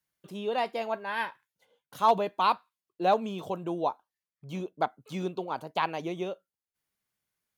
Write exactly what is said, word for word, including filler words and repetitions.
ทีก็ได้แจ้งวัฒนะเข้าไปปั๊บแล้วมีคนดูอ่ะยืนแบบยืนตรงอัศจรรย์อ่ะเยอะ